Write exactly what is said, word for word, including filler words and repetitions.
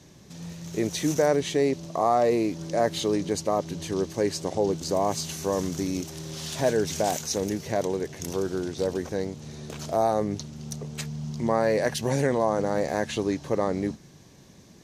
in too bad a shape. I actually just opted to replace the whole exhaust from the headers back, so new catalytic converters, everything. Um, my ex-brother-in-law and I actually put on new